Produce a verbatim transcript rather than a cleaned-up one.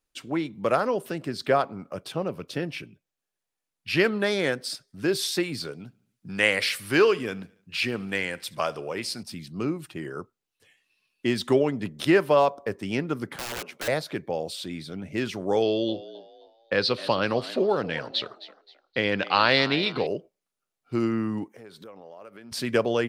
week, but I don't think has gotten a ton of attention. Jim Nantz this season, Nashvilleian Jim Nantz, by the way, since he's moved here, is going to give up at the end of the college basketball season his role as a Final Four announcer. And Ian Eagle, who has done a lot of N C double A